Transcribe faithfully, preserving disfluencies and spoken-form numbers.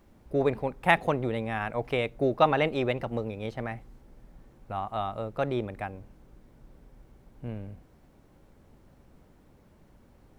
กูเป็นคนแค่คนอยู่ในงานโอเคกูก็มาเล่นอีเวนต์กับมึงอย่างนี้ใช่ไหมเหรอเออเออก็ดีเหมือนกันอืม